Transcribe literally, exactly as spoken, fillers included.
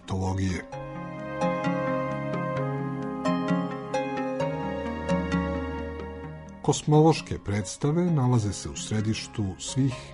patologije. Kosmološke predstave nalaze se u središtu svih